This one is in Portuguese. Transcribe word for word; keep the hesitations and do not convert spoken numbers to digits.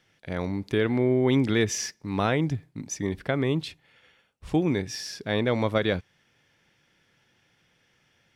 É um termo em inglês. Mind significa mente. Fullness ainda é uma variação.